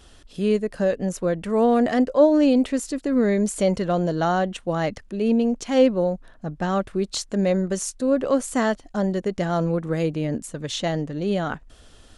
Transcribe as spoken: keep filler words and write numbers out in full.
Here the curtains were drawn, and all the interest of the room centred on the large white gleaming table about which the members stood or sat under the downward radiance of a chandelier.